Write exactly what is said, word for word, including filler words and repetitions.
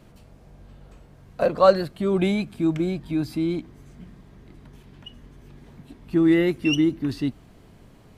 I will call this Q D, Q B, Q C, Q A, Q B, Q C.